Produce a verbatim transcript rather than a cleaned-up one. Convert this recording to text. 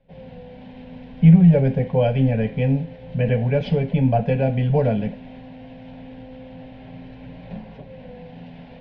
Hiru hilabeteko adinarekin bere gurasoekin batera Bilbora lek.